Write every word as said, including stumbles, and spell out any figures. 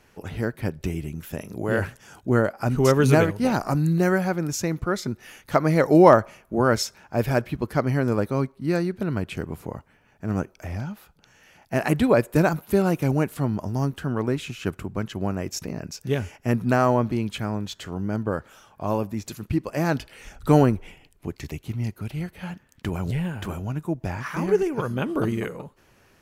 haircut dating thing where yeah. where I'm whoever's never, available. Yeah, I'm never having the same person cut my hair. Or worse, I've had people cut my hair and they're like, "Oh, yeah, you've been in my chair before," and I'm like, "I have." And I do. I then I feel like I went from a long-term relationship to a bunch of one-night stands. Yeah. And now I'm being challenged to remember all of these different people and going, "What did they give me a good haircut? Do I? Yeah. Do I want to go back? How there? do they remember you?"